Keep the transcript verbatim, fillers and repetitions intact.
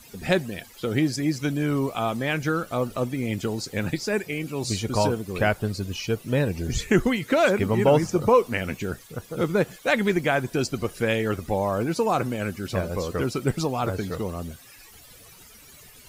the head man. So he's he's the new uh, manager of, of the Angels. And I said Angels we should specifically. Call captains of the ship managers. We could. Give them you both. Know, he's the boat manager. That could be the guy that does the buffet or the bar. There's a lot of managers yeah, on the boat. True. There's a, there's a lot of that's things true. going on there.